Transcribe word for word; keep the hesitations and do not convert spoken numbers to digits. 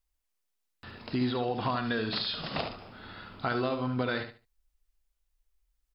These old Hondas, I love them, but I